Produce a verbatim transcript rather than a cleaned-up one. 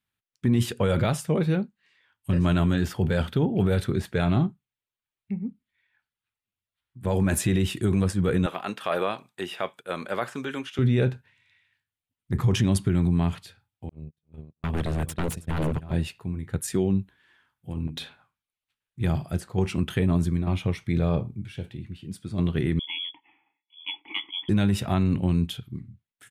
bin ich euer Gast heute und mein Name ist Roberto. Roberto ist Berner. Mhm. Warum erzähle ich irgendwas über innere Antreiber? Ich habe ähm, Erwachsenenbildung studiert, eine Coaching-Ausbildung gemacht und äh, arbeite seit zwanzig Jahren im Bereich Kommunikation. Und ja, als Coach und Trainer und Seminarschauspieler beschäftige ich mich insbesondere eben innerlich an und